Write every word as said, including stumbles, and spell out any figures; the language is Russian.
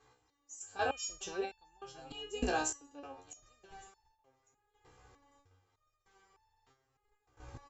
С хорошим человеком можно не один раз поздороваться.